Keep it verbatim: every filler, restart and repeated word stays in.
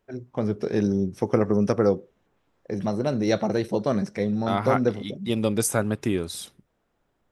el concepto, el foco de la pregunta, pero es más grande. Y aparte hay fotones, que hay un Ajá. montón de ¿Y, y fotones. en dónde están metidos?